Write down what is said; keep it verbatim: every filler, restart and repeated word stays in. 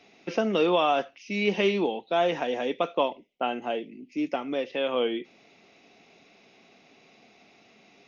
新女話知熙和街係喺北角，但係唔知搭咩車去。